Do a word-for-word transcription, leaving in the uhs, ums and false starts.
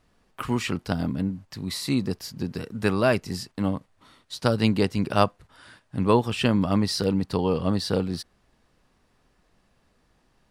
crucial time, and we see that the, the, the light is, you know, starting getting up, and Baruch Hashem, Am Yisrael mitorer. Am Yisrael is